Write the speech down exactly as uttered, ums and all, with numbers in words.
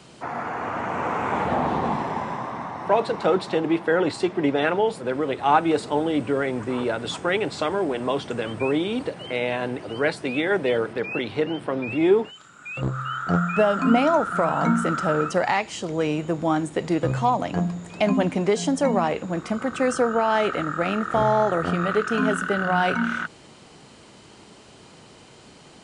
Frogs and toads tend to be fairly secretive animals. They're really obvious only during the uh, the spring and summer when most of them breed, and the rest of the year they're they're pretty hidden from view. The male frogs and toads are actually the ones that do the calling. And when conditions are right, when temperatures are right and rainfall or humidity has been right,